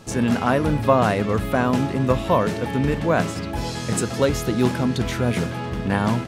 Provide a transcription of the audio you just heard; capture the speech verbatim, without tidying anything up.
and an island vibe are found in the heart of the Midwest. It's a place that you'll come to treasure now